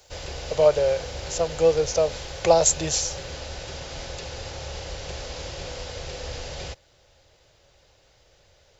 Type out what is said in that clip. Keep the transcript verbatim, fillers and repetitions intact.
about the some girls and stuff plus this.